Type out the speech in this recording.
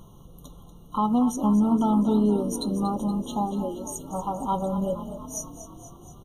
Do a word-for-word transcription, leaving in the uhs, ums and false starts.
Others are no longer used in modern Chinese or have other meanings.